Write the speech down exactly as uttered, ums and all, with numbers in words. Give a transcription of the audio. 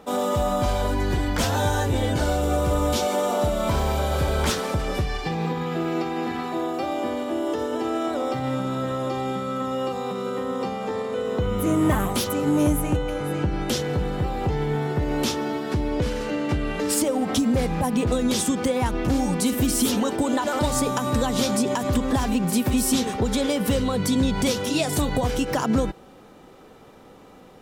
Dynasty Music. C'est où qui met pas de anye sous terre pour difficile. Moi qu'on a pensé à tragédie, à toute la vie difficile. Moi j'ai levé ma dignité, qui est sans quoi qui câble.